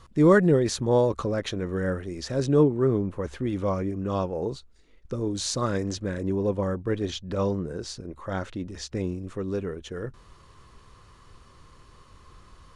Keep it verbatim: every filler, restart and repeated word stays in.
The ordinary small collection of rarities has no room for three-volume novels, those signs manual of our British dullness and crafty disdain for literature.